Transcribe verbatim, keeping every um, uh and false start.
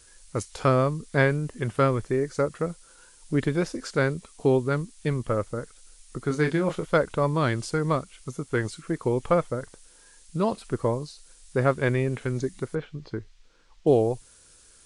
as term, end, infirmity, et cetera, we to this extent call them imperfect, because they do not affect our mind so much as the things which we call perfect, not because they have any intrinsic deficiency, or